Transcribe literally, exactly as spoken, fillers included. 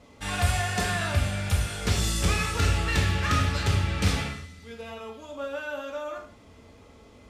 Without a woman or